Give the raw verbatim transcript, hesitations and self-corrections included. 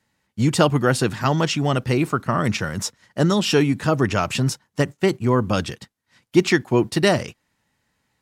You tell Progressive how much you want to pay for car insurance, and they'll show you coverage options that fit your budget. Get your quote today